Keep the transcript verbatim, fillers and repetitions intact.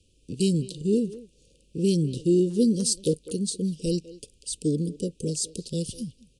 Vindhuv. Vindhuven er stokken som helt sporene på plass på treet.